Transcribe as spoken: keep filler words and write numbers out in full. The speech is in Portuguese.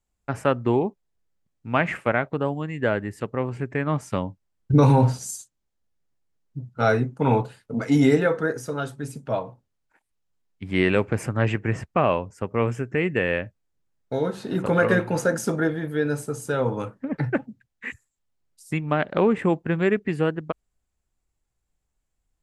caçador mais fraco da humanidade, só para você ter noção. Nossa, aí pronto. E ele é o personagem principal. E ele é o personagem principal, só para você ter ideia. Oxe, e Só como é que ele para consegue sobreviver nessa selva? Sim, mas hoje o primeiro episódio